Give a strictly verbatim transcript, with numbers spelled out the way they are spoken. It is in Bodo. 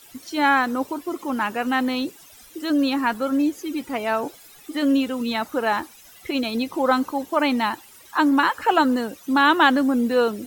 दुखुथिया नखरफोरखौ नागारनानै जोंनि हादरनि सिबिथायाव जोंनि रौनियाफोरा थैनायनि खौरांखौ फरायना आं मा खालामनो मा मानो मोनदों।